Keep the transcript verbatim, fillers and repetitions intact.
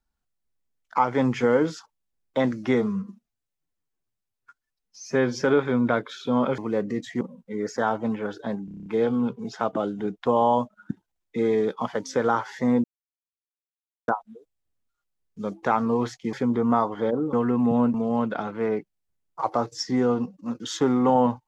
Avengers Endgame. C'est le film d'action qui voulait détruire, et c'est Avengers Endgame. Ça parle de Thor, et en fait, c'est la fin de Thanos. Donc, Thanos, qui est un film de Marvel, dans le monde, monde avec, à partir, selon